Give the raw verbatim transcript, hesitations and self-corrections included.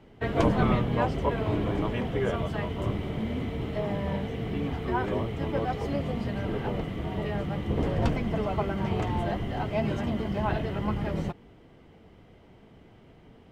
Transporthunden inom vintergrejen. Ja, typ absolut inte att vi har varit... Jag tänkte då kolla med en stinken vi har.